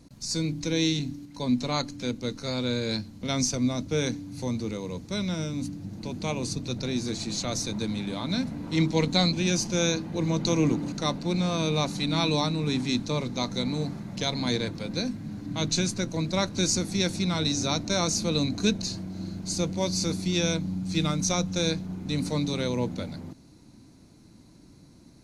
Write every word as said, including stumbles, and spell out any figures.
Sunt trei contracte pe care le-am semnat pe fonduri europene, în total o sută treizeci și șase de milioane. Important este următorul lucru, ca până la finalul anului viitor, dacă nu chiar mai repede, aceste contracte să fie finalizate astfel încât să pot să fie finanțate din fonduri europene.